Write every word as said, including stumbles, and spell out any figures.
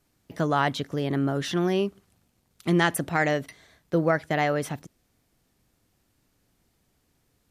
psychologically and emotionally. And that's a part of the work that I always have to